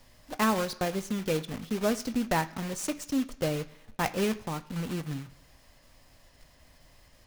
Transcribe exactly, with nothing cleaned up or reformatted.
hours by this engagement, he was to be back on the sixteenth day by eight o'clock in the evening.